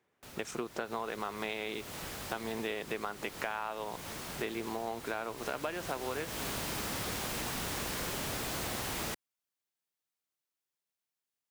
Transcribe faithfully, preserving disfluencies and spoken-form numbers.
de frutas, ¿no? De mamey, también de, de mantecado, de limón, claro, o sea, varios sabores.